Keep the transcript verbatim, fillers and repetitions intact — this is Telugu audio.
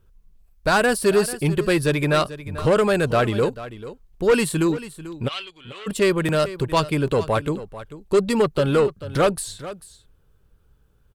పారాసిరిస్ ఇంటిపై జరిగిన ఘోరమైన దాడిలో పోలీసులు నాలుగు లోడ్ చేయబడిన తుపాకీలతో పాటు కొద్ది మొత్తంలో డ్రగ్స్